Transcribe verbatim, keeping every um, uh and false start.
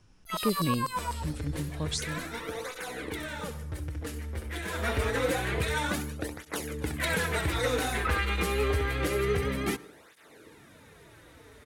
Forgive me, came from him hoarsely.